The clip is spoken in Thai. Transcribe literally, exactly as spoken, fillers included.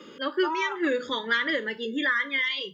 แล้วคือเมี่ยงถือของร้านอื่นมากินที่ร้านไง